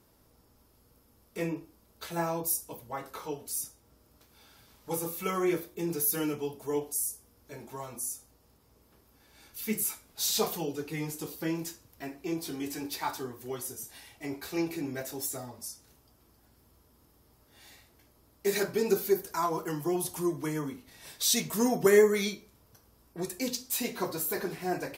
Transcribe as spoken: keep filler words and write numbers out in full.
In clouds of white coats was a flurry of indiscernible groats and grunts. Feet shuffled against the faint and intermittent chatter of voices and clinking metal sounds. It had been the fifth hour and Rose grew weary. She grew weary with each tick of the second hand that